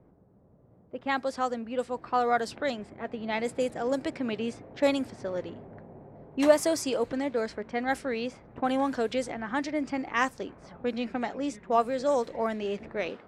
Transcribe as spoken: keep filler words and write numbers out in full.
The camp was held in beautiful Colorado Springs at the United States Olympic Committee's training facility. U S O C opened their doors for ten referees, twenty-one coaches, and one hundred ten athletes, ranging from at least twelve years old or in the eighth grade.